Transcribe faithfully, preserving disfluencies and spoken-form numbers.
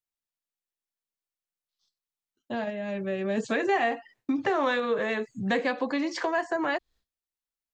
Ai, ai, velho, mas pois é. Então, eu, é, daqui a pouco a gente conversa mais.